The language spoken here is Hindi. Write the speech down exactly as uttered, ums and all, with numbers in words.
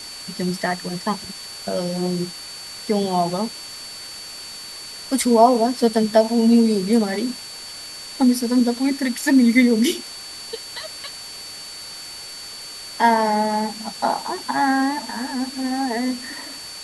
तुम स्टार्ट हुआ था क्यों हुआ होगा, कुछ हुआ होगा, स्वतंत्रता पूरी हुई होगी हमारी, हमें स्वतंत्रता पूरी तरीके से मिल गई होगी। आ, आ, आ, आ, आ, आ,